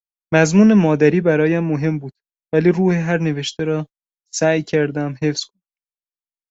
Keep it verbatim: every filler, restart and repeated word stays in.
مضمون مادری برایم مهم بود ولی روح هر نوشته را سعی کردم حفظ کنم.